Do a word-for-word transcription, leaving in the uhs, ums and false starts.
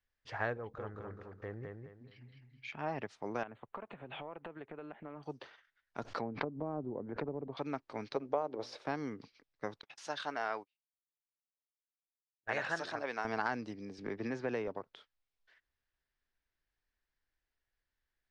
شهاده والكلام ده كله، فاهمني؟ مش عارف والله، يعني فكرت في الحوار ده قبل كده اللي احنا ناخد اكونتات بعض، وقبل كده برضو خدنا اكونتات بعض، بس فاهم كنت بحسها خانقة قوي. يعني هي بحسها خانقة خانقة من من عندي، بالنسبة بالنسبة ليا برضو.